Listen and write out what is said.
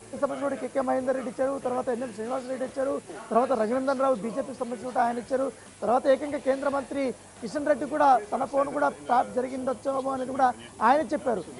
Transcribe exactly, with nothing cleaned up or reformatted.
సంబంధించిన కేకే మహేందర్ రెడ్డి ఇచ్చారు, తర్వాత ఎన్ఎం శ్రీనివాస్ రెడ్డి ఇచ్చారు, తర్వాత రఘునందన్ రావు బీజేపీకి సంబంధించిన ఆయన ఇచ్చారు, తర్వాత ఏకంగా కేంద్ర మంత్రి కిషన్ రెడ్డి కూడా తన ఫోన్ కూడా ట్యాప్ జరిగిందొచ్చామో అనేది కూడా ఆయన చెప్పారు.